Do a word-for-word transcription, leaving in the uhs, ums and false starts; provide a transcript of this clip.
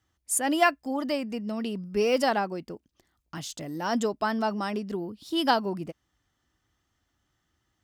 ಸರ್ಯಾಗ್ ಕೂರ್ದೇ ಇದ್ದಿದ್ನೋಡಿ ಬೇಜಾರಾಗೋಯ್ತು. ಅಷ್ಟೆಲ್ಲ ಜೋಪಾನ್ವಾಗ್ ಮಾಡಿದ್ರೂ ಹೀಗಾಗೋಗಿದೆ.